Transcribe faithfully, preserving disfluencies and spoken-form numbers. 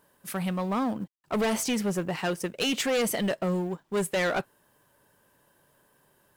for him alone. Orestes was of the house of Atreus, and O was their